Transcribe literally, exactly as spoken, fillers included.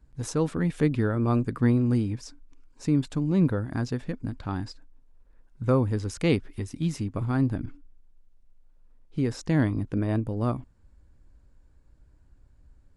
The silvery figure among the green leaves seems to linger as if hypnotized, though his escape is easy behind him. He is staring at the man below.